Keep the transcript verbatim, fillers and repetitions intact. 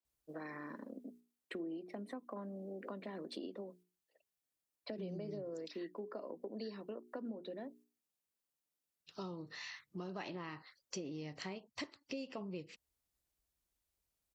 và chú ý chăm sóc con con trai của chị thôi. Cho đến ừ. bây giờ thì cô cậu cũng đi học lớp cấp một rồi đấy. Ừ, bởi vậy là chị thấy thích cái công việc